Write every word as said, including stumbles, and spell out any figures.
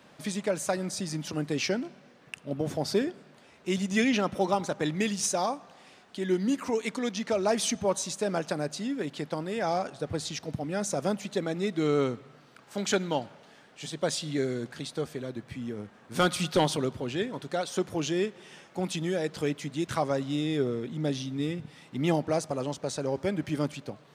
Physical Sciences Instrumentation, en bon français, et il y dirige un programme qui s'appelle MELISA, qui est le Micro-Ecological Life Support System Alternative, et qui est en est à, d'après si je comprends bien, sa vingt-huitième année de fonctionnement. Je ne sais pas si euh, Christophe est là depuis euh, vingt-huit ans sur le projet. En tout cas, ce projet continue à être étudié, travaillé, euh, imaginé et mis en place par l'Agence spatiale européenne depuis vingt-huit ans.